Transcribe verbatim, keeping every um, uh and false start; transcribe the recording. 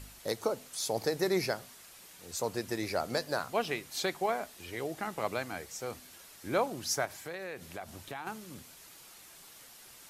Écoute, ils sont intelligents. Ils sont intelligents. Maintenant... Moi, j'ai, tu sais quoi? J'ai aucun problème avec ça. Là où ça fait de la boucane,